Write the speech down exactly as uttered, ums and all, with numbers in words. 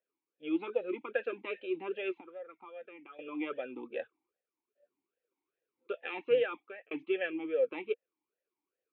User को थोड़ी पता चलता है कि इधर जो है सर्वर रखा हुआ तो डाउन हो गया, बंद हो गया। तो ऐसे ही आपका एच डी एम एल में भी होता है कि